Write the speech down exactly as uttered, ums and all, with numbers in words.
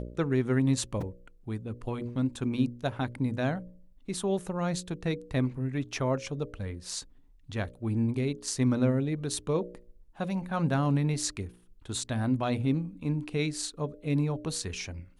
the river in his boat, with appointment to meet the hackney there, is authorized to take temporary charge of the place. Jack Wingate, similarly bespoke, having come down in his skiff to stand by him in case of any opposition.